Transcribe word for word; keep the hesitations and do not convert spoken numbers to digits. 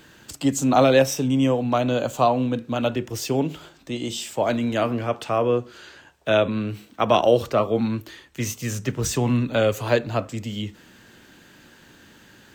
Es geht in allererster Linie um meine Erfahrung mit meiner Depression, die ich vor einigen Jahren gehabt habe, ähm, aber auch darum, wie sich diese Depression äh, verhalten hat, wie die